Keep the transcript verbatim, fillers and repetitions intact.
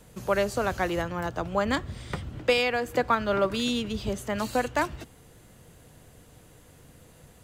Por eso la calidad no era tan buena. Pero este cuando lo vi dije, está en oferta.